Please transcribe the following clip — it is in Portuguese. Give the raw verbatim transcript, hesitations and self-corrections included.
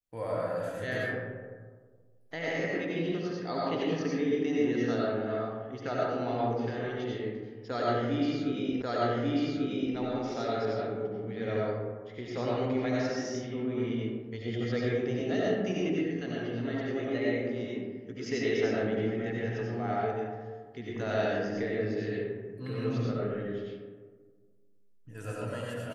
Pô, acho que É, tem. é, é porque a gente, cons- algo que a gente conseguiria entender, sabe? Não, a gente trata como algo extremamente, sei lá, difícil e inalcançável, sabe? Pro público geral. Acho que a gente torna um pouquinho mais acessível e a gente consegue entender, não é entender perfeitamente, né? Mas ter uma ideia do que, do que seria, sabe? Meio que uma interpretação válida que ele tá querendo dizer pelo nosso trabalho de hoje. Exatamente, cara.